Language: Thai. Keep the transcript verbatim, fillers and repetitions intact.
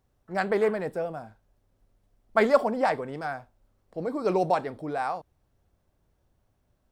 งั้นไปเรียกแมเนเจอร์มาไปเรียกคนที่ใหญ่กว่านี้มาผมไม่คุยกับโรบอทอย่างคุณแล้ว